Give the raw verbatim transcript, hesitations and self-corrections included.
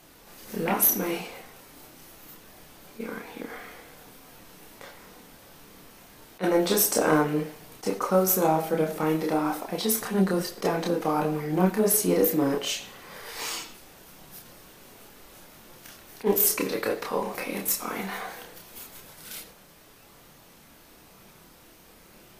I lost my yarn here. And then just um, to close it off or to find it off, I just kind of go down to the bottom where you're not going to see it as much. Let's give it a good pull. Okay, it's fine.